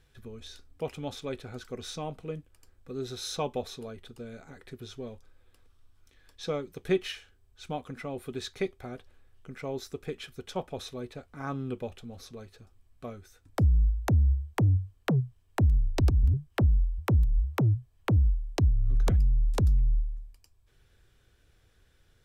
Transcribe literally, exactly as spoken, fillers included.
voice. Bottom oscillator has got a sample in, but there's a sub oscillator there active as well. So the pitch smart control for this kick pad controls the pitch of the top oscillator and the bottom oscillator, both.